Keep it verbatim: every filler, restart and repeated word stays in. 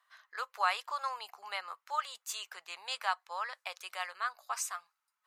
Le poids économique ou même politique des mégapoles est également croissant.